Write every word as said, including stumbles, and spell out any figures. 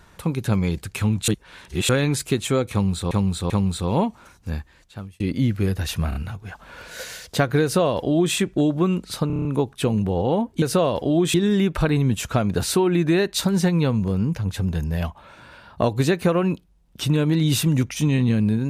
통기타 메이트 경치 여행 스케치와 경서 경서 경서 네, 잠시 이 부에 다시 만나고요. 자, 그래서 오십오 분 선곡 정보. 그래서 일이팔이 님이 축하합니다. 솔리드의 천생연분 당첨됐네요. 어, 그제 결혼 기념일 이십육 주년이었는데